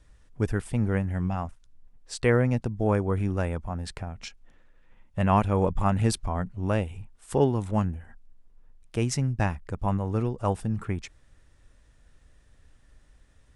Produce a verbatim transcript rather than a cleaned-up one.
with her finger in her mouth, staring at the boy where he lay upon his couch. And Otto, upon his part, lay, full of wonder, gazing back upon the little elfin creature.